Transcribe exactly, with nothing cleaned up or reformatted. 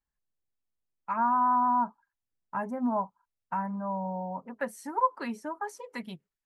ああ、あ、でも、あの、やっぱりすごく忙しい時っ